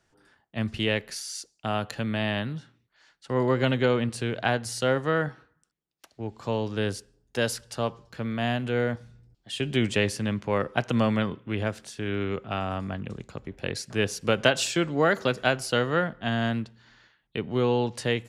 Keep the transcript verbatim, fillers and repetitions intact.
npx uh, command. So we're going to go into add server. We'll call this desktop commander. I should do JSON import. At the moment, we have to uh, manually copy paste this, but that should work. Let's add server, and it will take